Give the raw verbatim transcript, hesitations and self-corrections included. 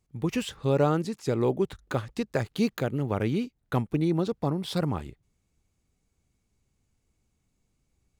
بہٕ چھس حیران ز ژےٚ لوگُتھ کانٛہہ تہ تحقیق کرنہٕ ورٲیی کمپنی منٛز پنن سرمایہ۔